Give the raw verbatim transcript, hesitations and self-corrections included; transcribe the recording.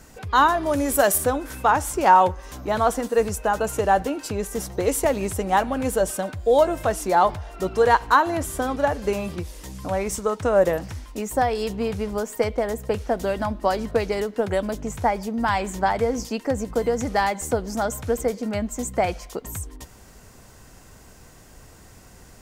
Harmonização facial. E a nossa entrevistada será a dentista especialista em harmonização orofacial, doutora Alessandra Ardengue. Não é isso, doutora? Isso aí, Bibi. Você, telespectador, não pode perder o programa que está demais. Várias dicas e curiosidades sobre os nossos procedimentos estéticos.